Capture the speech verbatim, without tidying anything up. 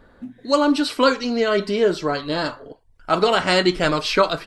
Well, I'm just floating the ideas right now. I've got a handycam, I've shot a